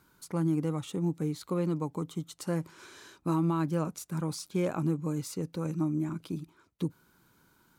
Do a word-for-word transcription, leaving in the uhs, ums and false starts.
jestli někde vašemu pejskovi nebo kočičce vám má dělat starosti, anebo jestli je to jenom nějaký tuk.